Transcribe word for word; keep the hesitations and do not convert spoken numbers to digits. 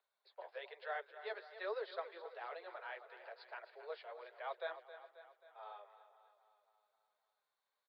If they can drive, yeah, but still, there's some people doubting him, and I think that's kind of foolish. I wouldn't doubt them. Um,